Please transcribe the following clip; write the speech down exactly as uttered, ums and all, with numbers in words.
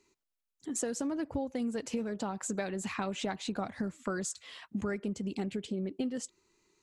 So some of the cool things that Taylor talks about is how she actually got her first break into the entertainment industry.